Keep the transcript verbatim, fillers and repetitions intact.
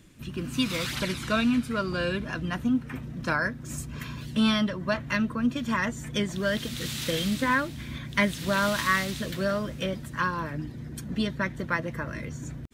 if you can see this, but it's going into a load of Nothing Darks. And what I'm going to test is, will it get the stains out, as well as will it um, be affected by the colors.